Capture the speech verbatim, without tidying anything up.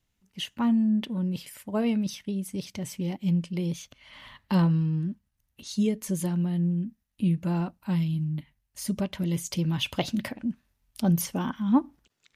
gespannt und ich freue mich riesig, dass wir endlich ähm, hier zusammen über ein super tolles Thema sprechen können. Und zwar